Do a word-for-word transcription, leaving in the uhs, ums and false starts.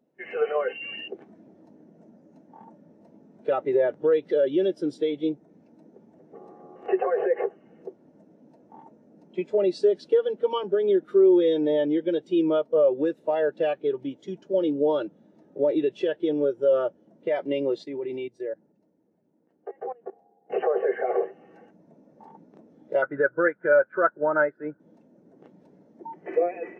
To the north. Copy that. Break uh, units and staging. two twenty-six. two twenty-six. Kevin, come on, bring your crew in, and you're going to team up uh, with Fire Attack. It'll be two twenty-one. I want you to check in with uh, Captain English, see what he needs there. two twenty-six, copy. Copy that. Break uh, truck one, I see. Go ahead.